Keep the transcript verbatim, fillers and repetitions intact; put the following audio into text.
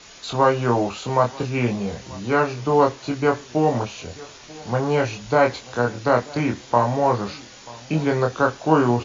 свое усмотрение. Я жду от тебя помощи. Мне ждать, когда ты поможешь, или на какое